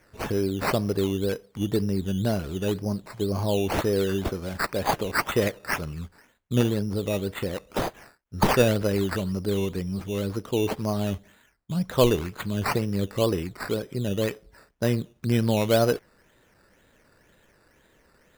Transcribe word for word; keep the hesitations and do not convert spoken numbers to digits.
to somebody that you didn't even know. They'd want to do a whole series of asbestos checks and millions of other checks and surveys on the buildings, whereas of course my my colleagues, my senior colleagues, uh, you know, they they knew more about it.